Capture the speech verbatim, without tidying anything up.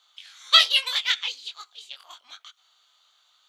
哎呀妈呀！哎呦哎呦我妈！